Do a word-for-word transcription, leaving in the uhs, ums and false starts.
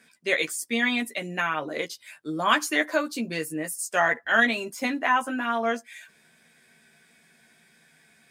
their experience and knowledge, launch their coaching business, start earning ten thousand dollars